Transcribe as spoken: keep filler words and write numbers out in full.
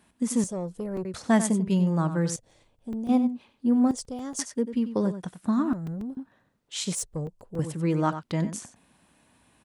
This is all very pleasant being lovers. And then you must ask the people at the farm. She spoke with reluctance.